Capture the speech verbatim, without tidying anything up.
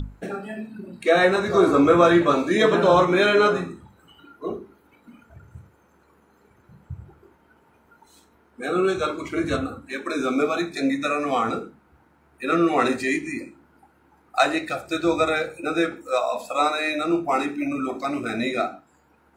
क्या इन्हां दी कोई जिम्मेवारी बनती है बतौर मेयर इन्हां दी? मैं उन्होंने गल कुछ नहीं चाहना, ये अपनी जिम्मेवारी चंगी तरह निभाण, इन्हां नूं निभाणी चाहिए। अज एक हफ्ते तो अगर इन्हां दे अफसरां ने इन्हां नूं पानी पीण नूं लोकां नूं है नहीं गा,